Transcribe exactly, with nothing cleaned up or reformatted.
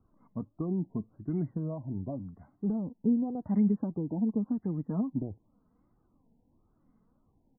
어떤 조치를 해야 한다입니다. 네, 이면에 다른 기사들과 함께 살펴보죠. 네.